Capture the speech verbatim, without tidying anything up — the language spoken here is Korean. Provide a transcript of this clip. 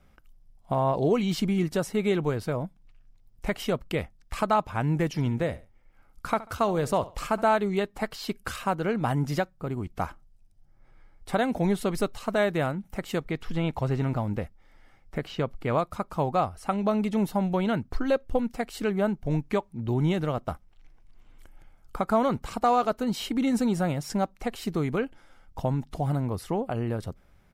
어, 오월 이십이일자 세계일보에서요. 택시업계 타다 반대 중인데 카카오에서 타다류의 택시 카드를 만지작거리고 있다. 차량 공유 서비스 타다에 대한 택시업계 투쟁이 거세지는 가운데 택시업계와 카카오가 상반기 중 선보이는 플랫폼 택시를 위한 본격 논의에 들어갔다. 카카오는 타다와 같은 십일 인승 이상의 승합 택시 도입을 검토하는 것으로 알려졌다.